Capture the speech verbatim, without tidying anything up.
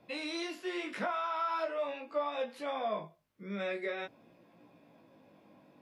Isi karung koco mega